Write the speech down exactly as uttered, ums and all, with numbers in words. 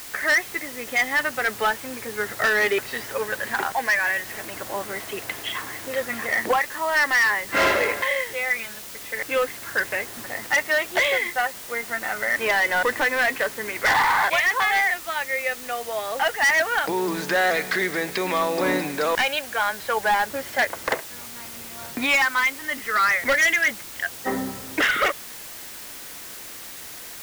Cursed because we can't have it, but a blessing because we're already just over the top. Oh my god, I just got makeup all over his teeth. He doesn't care. What color are my eyes? Scary in this picture. He looks perfect. Okay. I feel like he's the best boyfriend ever. Yeah, I know. We're talking about Justin Bieber. What color in the vlogger you have no balls? Okay, I will. Who's that creeping through my window? I need gum so bad. Who's text? Yeah, mine's in the dryer. We're gonna do a...